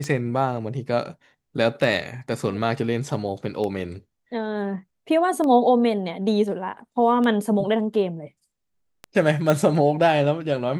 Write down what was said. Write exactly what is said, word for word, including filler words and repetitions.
เซนบ้างบางทีก็แล้วแต่แต่ส่วนมากจะเล่นสโมกเป็นโอเมนเออพี่ว่าสโมกโอเมนเนี่ยดีสุดละเพราะว่ามันสโมกได้ทั้งเกมเลยใช่ไหมมันสโมกได้แล้วอย่างน้อย